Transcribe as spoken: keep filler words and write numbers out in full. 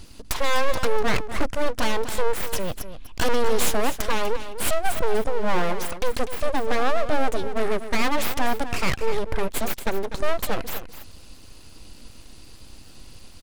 Playing on rapidly dancing street, and in a short time she was near the wharves and could see the long building where her father stored the cotton he purchased from the planters.